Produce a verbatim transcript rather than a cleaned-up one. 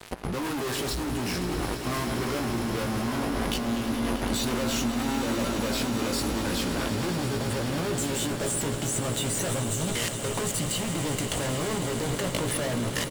Dans les soixante jours, un programme du gouvernement qui sera soumis à l'approbation de l'Assemblée nationale. Le nouveau gouvernement, dirigé par Pascal Pissematier Sarandi, est constitué de vingt-trois membres, dont quatre femmes.